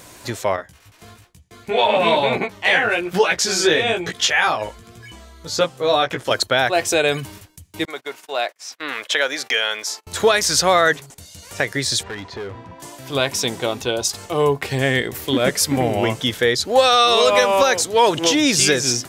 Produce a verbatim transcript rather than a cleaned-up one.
Too far. Whoa! Aaron flexes in. Ka-chow. What's up? Well, I can flex back. Flex at him. Give him a good flex. Hmm, check out these guns. Twice as hard. Tygrese is pretty too. Flexing contest. Okay, flex more. Winky face. Whoa, Whoa, look at him flex. Whoa, Whoa Jesus. Jesus.